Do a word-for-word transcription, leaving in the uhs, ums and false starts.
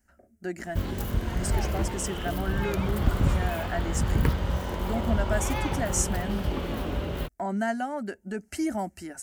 de granit, parce que je pense que c'est vraiment le mot qui vient à l'esprit. Donc, on a passé toute la semaine en allant de, de pire en pire.